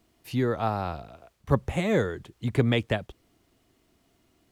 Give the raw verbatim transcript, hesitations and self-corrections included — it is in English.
if you're uh, prepared, you can make that